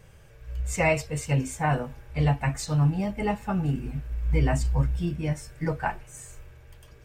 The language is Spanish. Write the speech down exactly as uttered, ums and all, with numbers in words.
Se ha especializado en la taxonomía de la familia de las orquídeas locales.